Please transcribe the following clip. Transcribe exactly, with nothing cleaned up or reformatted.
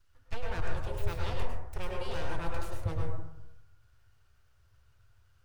Hainbat ekintzailek tranbia garatu zuten.